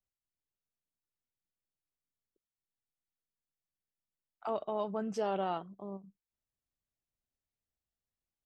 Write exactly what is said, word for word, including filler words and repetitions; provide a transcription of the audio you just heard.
어, 어, 뭔지 알아. 어,